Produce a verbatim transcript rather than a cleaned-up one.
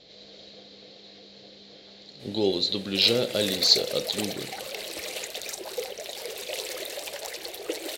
Голос дубляжа Алиса от Любы.